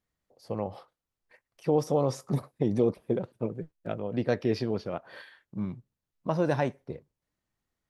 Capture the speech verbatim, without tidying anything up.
その、競争の少ない状態だったので、あの、理科系志望者は。うん。まあ、それで入って。